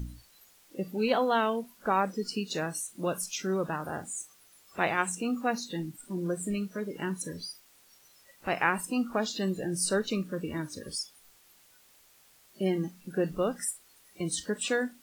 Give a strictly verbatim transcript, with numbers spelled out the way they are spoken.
If we allow God to teach us what's true about us, by asking questions and listening for the answers, by asking questions and searching for the answers, in good books, in scripture,